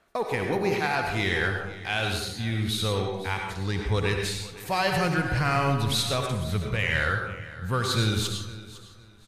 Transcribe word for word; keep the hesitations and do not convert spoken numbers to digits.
Okay, what we have here, as you so aptly put it, five hundred pounds of stuffed bear versus